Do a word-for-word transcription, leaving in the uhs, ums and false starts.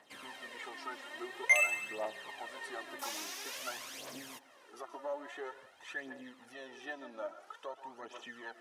pięćdziesiąt sześć był to areszt dla opozycji antykomunistycznej i zachowały się księgi więzienne, kto tu właściwie